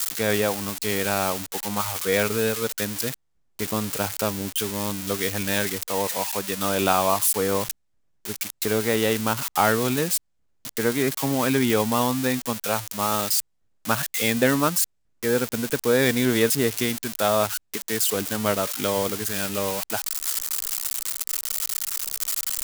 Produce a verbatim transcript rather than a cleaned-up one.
que había uno que era un poco más verde de repente, que contrasta mucho con lo que es el Nether, que es todo rojo, lleno de lava, fuego. Porque creo que ahí hay más árboles. Creo que es como el bioma donde encontrás más, más Endermans, que de repente te puede venir bien si es que intentabas que te suelten, ¿verdad? Lo, lo que serían los, las